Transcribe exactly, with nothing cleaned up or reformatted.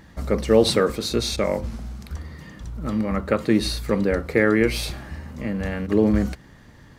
control surfaces, so I'm gonna cut these from their carriers and then glue them in.